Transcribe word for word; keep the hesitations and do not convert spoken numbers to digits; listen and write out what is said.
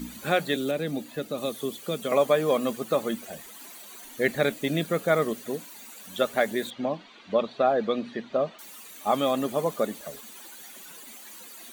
ଖୋର୍ଦ୍ଧା ଜିଲ୍ଲାରେ ମୁଖ୍ୟତଃ ଶୁଷ୍କ ଜଳବାୟୁ ଅନୁଭୂତ ହୋଇଥାଏ। ଏଠାରେ ତିନି ପ୍ରକାର ଋତୁ ଯଥା ଗ୍ରୀଷ୍ମ, ବର୍ଷା ଏବଂ ଶୀତ ଆମେ ଅନୁଭବ କରିଥାଉ।